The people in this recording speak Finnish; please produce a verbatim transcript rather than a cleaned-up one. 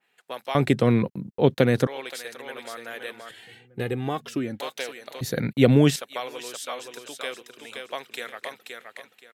vaan pankit on ottaneet roolikseen nimenomaan näiden, näiden maksujen toteuttamisen. Ja muissa palveluissa on sitten tukeuduttu niihin pankkien rakenteeseen.